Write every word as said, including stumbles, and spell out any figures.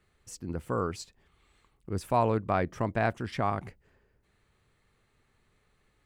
in the first. It was followed by Trump Aftershock,